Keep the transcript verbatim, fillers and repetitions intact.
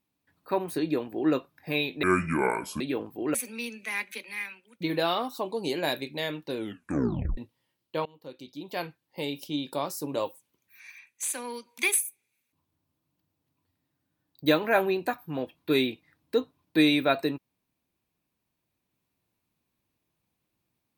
không sử dụng vũ lực hay đe dọa sử dụng vũ lực. Điều đó không có nghĩa là Việt Nam từ trong thời kỳ chiến tranh hay khi có xung đột. So this... Dẫn ra nguyên tắc một tùy, tức tùy vào tình